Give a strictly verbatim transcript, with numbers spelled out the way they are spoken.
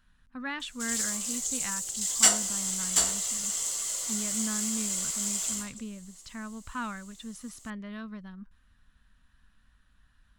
A rash word or a hasty act was followed by annihilation, and yet none knew what the nature might be of this terrible power which was suspended over them.